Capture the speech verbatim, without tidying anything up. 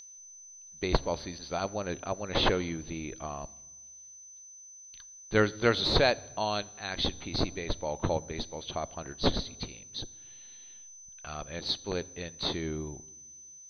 baseball seasons. I want to I want to show you the um, there's there's a set on Action P C Baseball called Baseball's Top one hundred sixty Teams. Um, and it's split into